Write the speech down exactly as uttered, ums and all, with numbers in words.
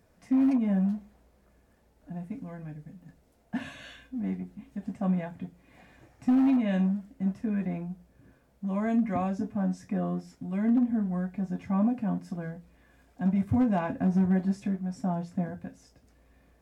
tuning in, and I think Lauren might have written it. Maybe. You have to tell me after. Tuning in, intuiting, Lauren draws upon skills learned in her work as a trauma counselor, and before that as a registered massage therapist.